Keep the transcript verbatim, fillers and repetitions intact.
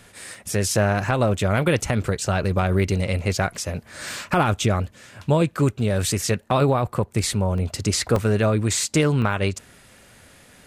It says, uh, hello, John. I'm going to temper it slightly by reading it in his accent. Hello, John. My good news is that I woke up this morning to discover that I was still married.